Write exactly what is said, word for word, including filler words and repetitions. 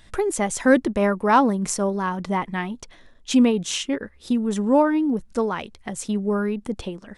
Princess heard the bear growling so loud that night, she made sure he was roaring with delight as he worried the tailor.